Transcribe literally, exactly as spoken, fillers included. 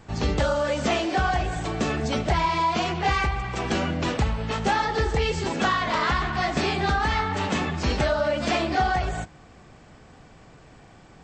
De dois em dois, de pé em pé, todos bichos para a Arca de Noé. De dois em dois.